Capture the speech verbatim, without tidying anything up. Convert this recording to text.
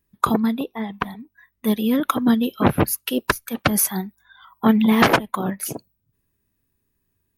comedy album "The Real Comedy of Skip Stephenson" on Laugh Records.